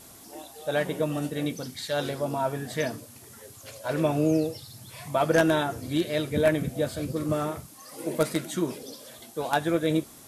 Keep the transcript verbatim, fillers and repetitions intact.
તલાટી કમ મંત્રીની પરીક્ષા લેવામાં આવેલ છે। હાલમાં હું બાબરાના વી એલ ગેલાણી વિદ્યા સંકુલમાં ઉપસ્થિત છું। તો આજરોજ અહીં